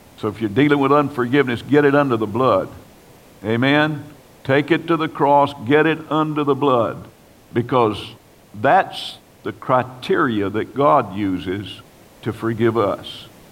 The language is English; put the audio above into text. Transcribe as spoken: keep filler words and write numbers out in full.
So if you're dealing with unforgiveness, get it under the blood. Amen? Take it to the cross, get it under the blood, because that's the criteria that God uses to forgive us.